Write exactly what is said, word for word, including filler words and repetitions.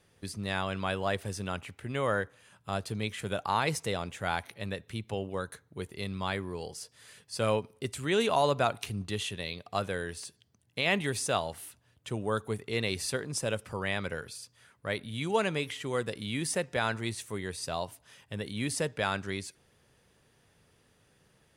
now in my life as an entrepreneur uh, to make sure that I stay on track and that people work within my rules. So it's really all about conditioning others and yourself to work within a certain set of parameters, right? You want to make sure that you set boundaries for yourself and that you set boundaries